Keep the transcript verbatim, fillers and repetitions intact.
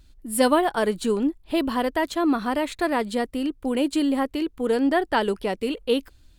जवळअर्जुन हे भारताच्या महाराष्ट्र राज्यातील पुणे जिल्ह्यातील पुरंदर तालुक्यातील एक